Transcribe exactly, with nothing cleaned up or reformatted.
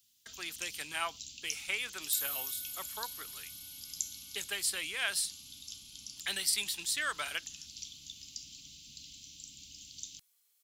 if they can now behave themselves appropriately. If they say yes, and they seem sincere about it,